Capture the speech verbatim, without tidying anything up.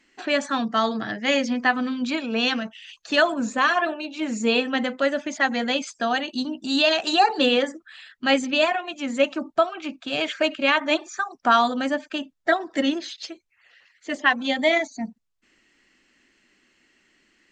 Fui a São Paulo uma vez, a gente estava num dilema que ousaram me dizer, mas depois eu fui saber da história, e, e é, e é mesmo, mas vieram me dizer que o pão de queijo foi criado em São Paulo, mas eu fiquei tão triste. Você sabia dessa?